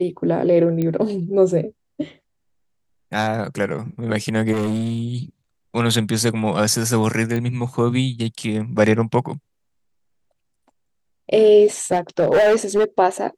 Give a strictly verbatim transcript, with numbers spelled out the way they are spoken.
película, leer un libro, no sé. Ah, claro, me imagino que ahí uno se empieza como a veces a aburrir del mismo hobby y hay que variar un poco. Exacto, o a veces me pasa